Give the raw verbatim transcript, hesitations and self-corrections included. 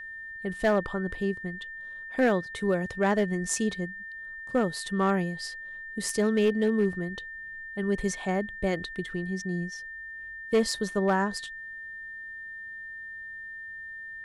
It fell upon the pavement, hurled to earth rather than seated, close to Marius, who still made no movement, and with his head bent between his knees. This was the last